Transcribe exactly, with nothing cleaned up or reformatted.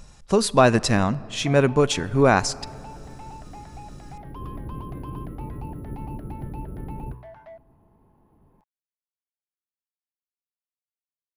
Close by the town, she met a butcher who asked,